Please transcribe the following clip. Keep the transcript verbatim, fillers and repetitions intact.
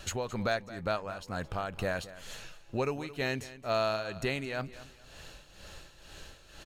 Welcome back to the About Last Night podcast. What a weekend. Uh, Dania,